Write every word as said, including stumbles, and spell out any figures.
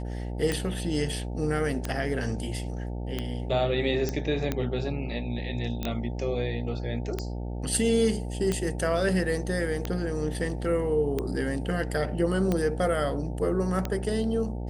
Eso sí es una ventaja grandísima. Eh, Claro, y me dices que te desenvuelves en, en, en el ámbito de los eventos. sí, sí, sí, estaba de gerente de eventos de un centro de eventos acá. Yo me mudé para un pueblo más pequeño